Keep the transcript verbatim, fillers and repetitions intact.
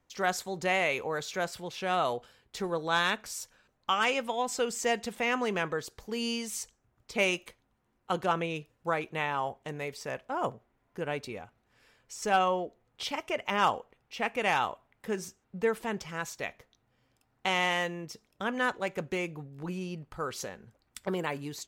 stressful day or a stressful show, to relax. I have also said to family members, please take a gummy right now. And they've said, oh, good idea. So check it out. Check it out, because they're fantastic. And I'm not like a big weed person. I mean, I used